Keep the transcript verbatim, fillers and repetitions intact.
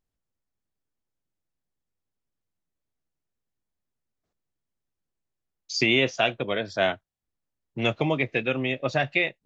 Sí, exacto, por eso, o sea, no es como que estés dormido, o sea, es que